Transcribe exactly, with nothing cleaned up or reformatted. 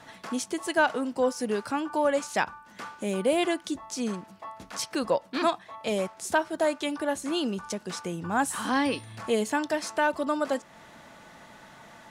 西鉄が運行する観光列車、えー、レールキッチン筑後の、うんえー、スタッフ体験クラスに密着しています、はいえー、参加した子どもたち